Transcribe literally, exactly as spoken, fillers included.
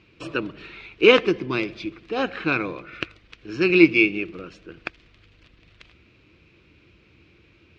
Этот мальчик так хорош, загляденье просто.